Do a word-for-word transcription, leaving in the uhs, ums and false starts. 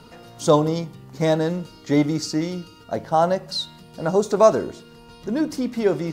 Sony, Canon, J V C, Iconix, and a host of others. The new T P O V